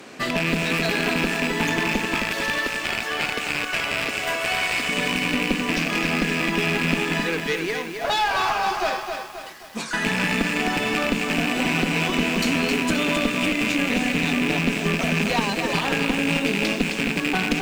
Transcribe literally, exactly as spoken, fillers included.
it a video?